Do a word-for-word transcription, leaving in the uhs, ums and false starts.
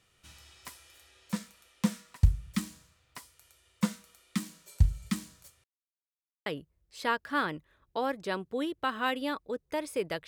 शाखान और जम्पुई पहाड़ियाँ उत्तर से दक्षिण